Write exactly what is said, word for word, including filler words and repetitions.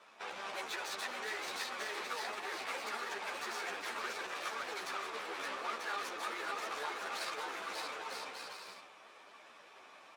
one thousand three hundred